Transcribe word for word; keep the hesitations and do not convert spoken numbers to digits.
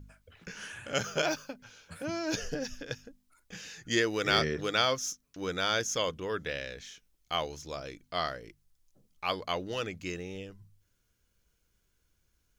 Yeah, when yeah. I when I was when I saw DoorDash, I was like, all right, I I want to get in,